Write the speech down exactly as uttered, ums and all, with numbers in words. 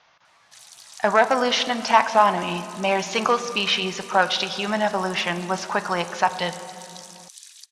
A revolution in taxonomy, Mayer's single-species approach to human evolution, was quickly accepted.